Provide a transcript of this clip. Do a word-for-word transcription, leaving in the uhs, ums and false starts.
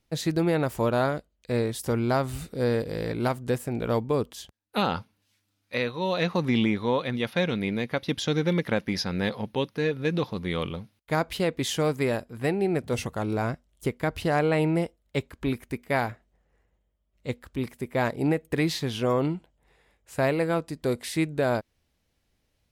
σύντομη αναφορά ε, στο Love, ε, Love, Death and Robots. Α, εγώ έχω δει λίγο, ενδιαφέρον είναι, κάποια επεισόδια δεν με κρατήσανε, οπότε δεν το έχω δει όλο. Κάποια επεισόδια δεν είναι τόσο καλά και κάποια άλλα είναι εκπληκτικά. Εκπληκτικά. Είναι τρεις σεζόν, θα έλεγα ότι το εξήντα